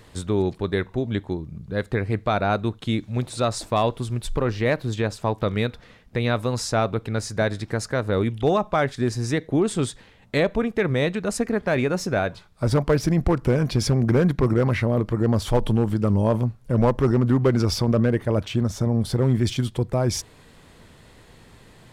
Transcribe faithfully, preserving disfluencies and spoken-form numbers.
do poder público deve ter reparado que muitos asfaltos, muitos projetos de asfaltamento têm avançado aqui na cidade de Cascavel. E boa parte desses recursos é por intermédio da Secretaria da Cidade. Essa é uma parceria importante. Esse é um grande programa chamado Programa Asfalto Novo Vida Nova. É o maior programa de urbanização da América Latina. Serão, serão investidos totais